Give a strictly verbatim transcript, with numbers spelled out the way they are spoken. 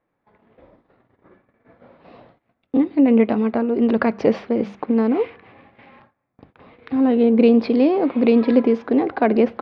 రెండు టమాటాలు ఇందులో కట్ చేసి వేసుకున్నాను. అలాగే గ్రీన్ చిల్లీ ఒక గ్రీన్ చిల్లీ తీసుకుని అది కడిగేసుకున్నాను.